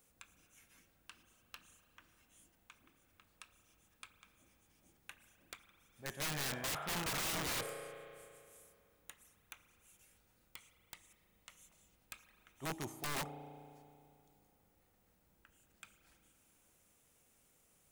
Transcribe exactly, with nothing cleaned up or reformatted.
between the bottom of two to four,